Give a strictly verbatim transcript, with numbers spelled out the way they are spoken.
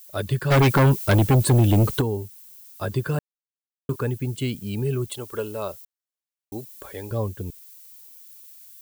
అధికారికం అనిపించని లింక్తో అధికారికం కనిపించే ఈమెయిల్ వచ్చినప్పుడల్లా భయంగా ఉంటుంది.